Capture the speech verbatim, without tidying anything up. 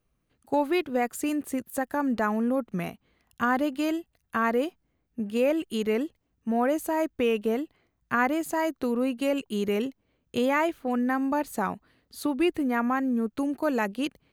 covid vaccine ᱥᱤᱫ ᱥᱟᱠᱟᱢ download ᱢᱮ ᱟᱨᱮᱜᱮᱞ ᱟᱨᱮ, ᱜᱮᱞ ᱤᱨᱟᱹᱞ, ᱢᱚᱲᱮᱥᱟᱭ ᱯᱮᱜᱮᱞ, ᱟᱨᱮᱥᱟᱭ ᱛᱩᱨᱩᱭᱜᱮᱞ ᱤᱨᱟᱹᱞ, ᱮᱭᱟᱭ ᱯᱷᱚᱱ ᱱᱚᱢᱵᱚᱨ ᱥᱟᱣ ᱥᱩᱵᱤᱫᱷ ᱧᱟᱢᱟᱱ ᱧᱩᱛᱩᱢ ᱠᱚ ᱞᱟᱹᱜᱤᱫ